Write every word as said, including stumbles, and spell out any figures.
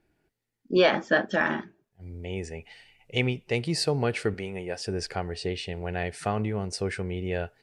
Yes, that's right. Amazing. Amy, thank you so much for being a yes to this conversation. When I found you on social media,